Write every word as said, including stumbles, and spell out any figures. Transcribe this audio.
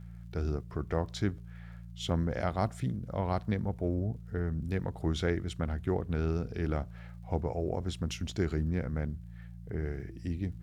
der hedder Productive, som er ret fin og ret nem at bruge. Øh, nem at krydse af, hvis man har gjort noget, eller hoppe over, hvis man synes, det er rimeligt, at man øh, ikke